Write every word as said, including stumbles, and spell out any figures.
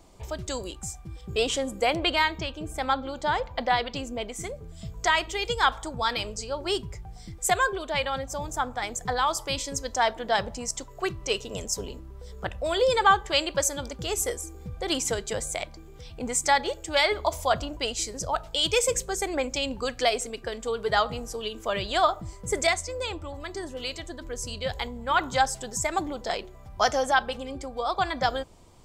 for two weeks. Patients then began taking semaglutide, a diabetes medicine, titrating up to one milligrams a week. Semaglutide on its own sometimes allows patients with type two diabetes to quit taking insulin, but only in about twenty percent of the cases, the researchers said. In this study, twelve of fourteen patients, or eighty-six percent, maintained good glycemic control without insulin for a year, suggesting the improvement is related to the procedure and not just to the semaglutide. Authors are beginning to work on a double